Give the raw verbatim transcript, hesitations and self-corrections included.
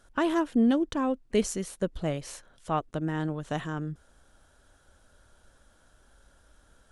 "I have no doubt this is the place," thought the man with the ham.